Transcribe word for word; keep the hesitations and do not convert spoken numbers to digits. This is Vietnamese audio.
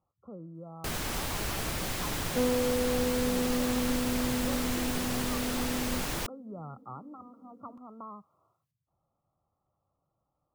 thì uh... bây giờ ở năm hai không hai ba